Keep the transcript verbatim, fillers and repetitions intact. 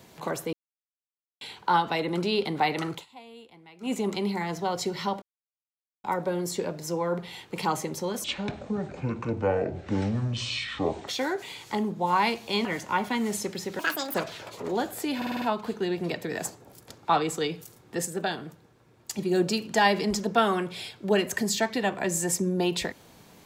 Of course, they uh, vitamin D and vitamin K and magnesium in here as well to help our bones to absorb the calcium. So let's talk real quick about bone structure and why it matters. I find this super, super fascinating. So let's see how, how quickly we can get through this. Obviously, this is a bone. If you go deep dive into the bone, what it's constructed of is this matrix.